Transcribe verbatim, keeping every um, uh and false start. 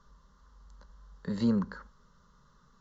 винг